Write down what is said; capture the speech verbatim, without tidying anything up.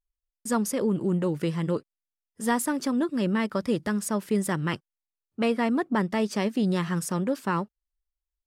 Dòng xe ùn ùn đổ về Hà Nội. Giá xăng trong nước ngày mai có thể tăng sau phiên giảm mạnh. Bé gái mất bàn tay trái vì nhà hàng xóm đốt pháo.